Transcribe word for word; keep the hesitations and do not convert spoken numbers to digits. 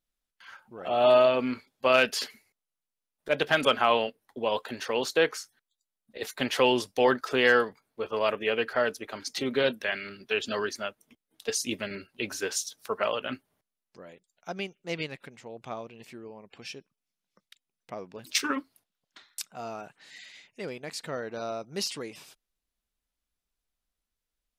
Right. Um, but that depends on how well control sticks. If control's board clear with a lot of the other cards becomes too good, then there's no reason that this even exists for Paladin. Right. I mean, maybe in a control Paladin if you really want to push it. Probably. True. Uh, anyway, next card, uh, Mistwraith.